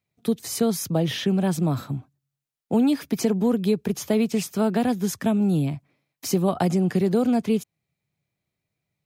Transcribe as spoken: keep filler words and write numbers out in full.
Тут все с большим размахом. У них в Петербурге представительство гораздо скромнее. Всего один коридор на треть